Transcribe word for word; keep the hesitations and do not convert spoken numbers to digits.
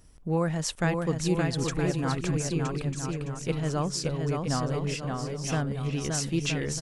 War has frightful beauties which we have not conceived. It has also, we acknowledge, some hideous features